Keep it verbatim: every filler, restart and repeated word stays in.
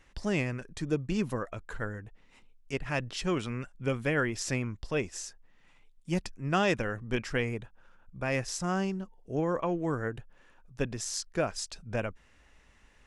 plan to the beaver occurred. It had chosen the very same place. Yet neither betrayed, by a sign or a word, the disgust that a